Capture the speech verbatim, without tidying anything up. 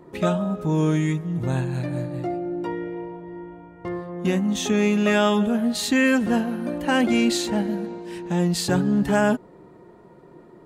漂泊云外，烟水缭乱湿了他衣衫，岸上他